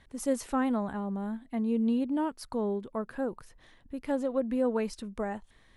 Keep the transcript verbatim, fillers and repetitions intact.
This is final, Alma, and you need not scold or coax, because it would be a waste of breath.